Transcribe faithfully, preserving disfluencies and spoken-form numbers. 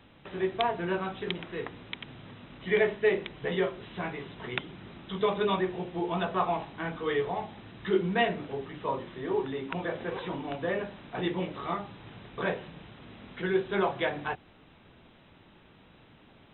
ne percevaient pas de leur infirmité, qu'ils restaient d'ailleurs sains d'esprit, tout en tenant des propos en apparence incohérents, que même au plus fort du fléau, les conversations mondaines allaient bon train, bref, que le seul organe